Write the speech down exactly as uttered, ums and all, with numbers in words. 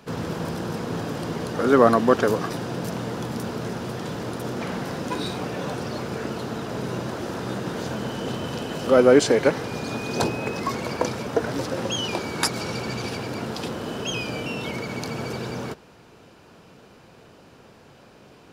baze bano bote ba guys, are you set? Eh?